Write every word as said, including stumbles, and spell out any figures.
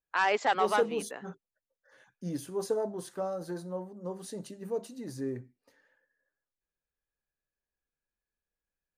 Ah, essa é a nova vida. Buscar, isso, você vai buscar, às vezes, novo, novo sentido. E vou te dizer,